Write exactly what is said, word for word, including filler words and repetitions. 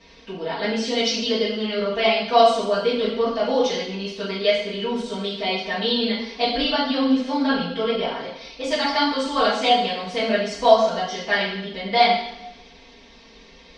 La missione civile dell'Unione Europea in Kosovo, ha detto il portavoce del ministro degli esteri russo Mikhail Kaminin, è priva di ogni fondamento legale. E se dal canto suo la Serbia non sembra disposta ad accettare l'indipendenza